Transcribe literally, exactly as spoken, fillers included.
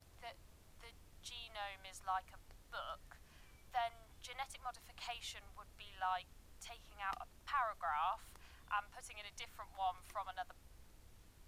that the genome is like a book, then genetic modification would be like taking out a paragraph and putting in a different one from another